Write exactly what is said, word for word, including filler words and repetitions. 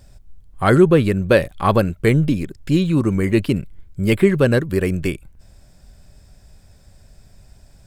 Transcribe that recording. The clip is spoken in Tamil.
அழுப என்ப அவன் பெண்டீர் தீயுறு மெழுகின் ஞெகிழ்வனர் விரைந்தே.